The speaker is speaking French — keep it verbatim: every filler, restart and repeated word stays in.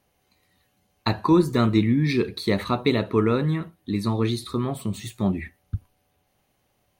À cause d'un déluge qui a frappé la Pologne, les enregistrements sont suspendus.